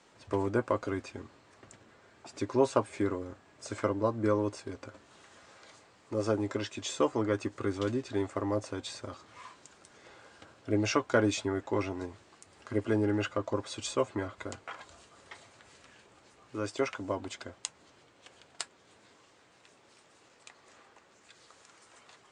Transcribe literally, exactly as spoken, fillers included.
с пэ вэ дэ покрытием. Стекло сапфировое, циферблат белого цвета. На задней крышке часов логотип производителя и информация о часах. Ремешок коричневый, кожаный. Крепление ремешка корпуса часов мягкое. Застежка бабочка.